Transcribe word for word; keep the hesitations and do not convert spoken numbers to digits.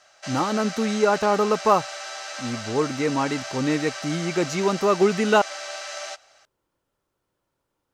ನಾನಂತೂ ಈ ಆಟ ಆಡೋಲ್ಲಪ್ಪ. ಈ ಬೋರ್ಡ್ ಗೇಮ್ ಆಡಿದ್ ಕೊನೇ ವ್ಯಕ್ತಿ ಈಗ ಜೀವಂತ್ವಾಗ್ ಉಳ್ದಿಲ್ಲ.